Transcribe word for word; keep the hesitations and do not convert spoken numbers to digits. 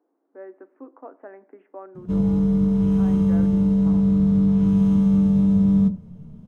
There is a food court selling fishball noodles.